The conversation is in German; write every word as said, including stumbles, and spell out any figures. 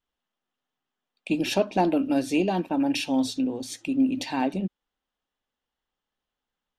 Gegen Schottland und Neuseeland war man chancenlos, gegen Italien